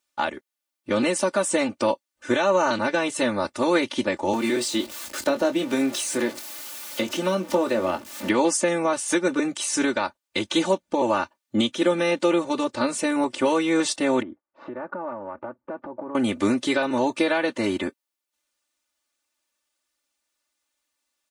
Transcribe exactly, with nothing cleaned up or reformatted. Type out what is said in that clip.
ある。米坂線とフラワー長井線は当駅で合流し、再び分岐する。駅南方では、両線はすぐ分岐するが、駅北方は にキロメートル ほど単線を共有しており、白川を渡ったところに分岐が設けられている。